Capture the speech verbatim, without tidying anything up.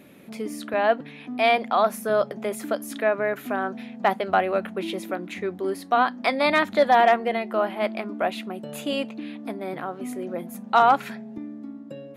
to scrub, and also this foot scrubber from Bath and Body Works, which is from True Blue Spot. And then after that, I'm gonna go ahead and brush my teeth and then obviously rinse off.